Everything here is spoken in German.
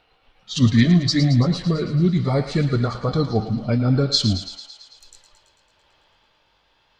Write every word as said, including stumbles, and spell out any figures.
Zudem singen manchmal nur die Weibchen benachbarter Gruppen einander zu.